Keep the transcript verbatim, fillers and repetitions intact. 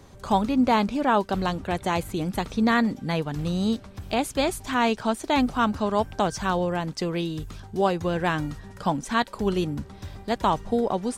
ของดินแดนที่เรากำลังกระจายเสียงจากที่นั่นในวันนี้ เอส บี เอส ไทยขอแสดงความเคารพต่อชาววรัญจุรีวอยเวอรังของชาติคูลินและต่อผู้อาวุ